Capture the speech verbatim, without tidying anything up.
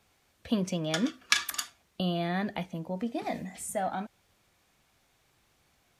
painting in, and I think we'll begin. So I'm um,